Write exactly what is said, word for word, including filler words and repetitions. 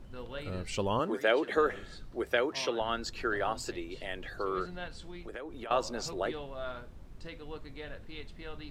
Uh, Shallan? Without her, without Shallan's curiosity and her, so isn't that sweet? Without Yasna's light. Take a look again at P H P L D